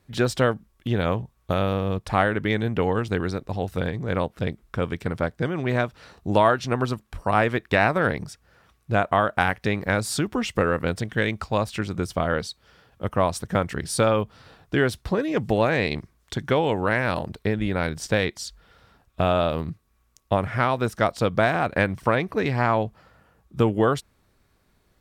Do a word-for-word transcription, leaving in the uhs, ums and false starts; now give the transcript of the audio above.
just are, you know, uh, tired of being indoors. They resent the whole thing. They don't think COVID can affect them. And we have large numbers of private gatherings that are acting as super spreader events and creating clusters of this virus across the country. So there is plenty of blame to go around in the United States um, on how this got so bad, and frankly, how the worst